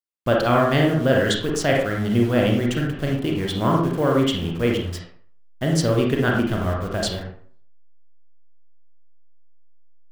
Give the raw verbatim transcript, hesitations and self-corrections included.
But our man of letters quit ciphering the new way and returned to plain figures long before reaching the equations, and so he could not become our professor.